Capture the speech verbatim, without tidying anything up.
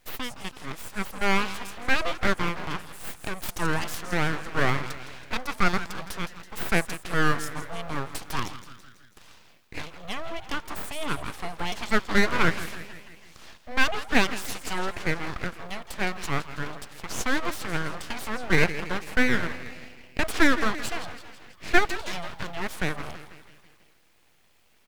How do you and your family